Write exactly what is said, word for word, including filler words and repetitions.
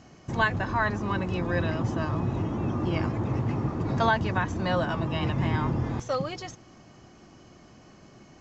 It's like the hardest one to get rid of, so yeah. I feel like if I smell it, I'm gonna gain a pound. So we just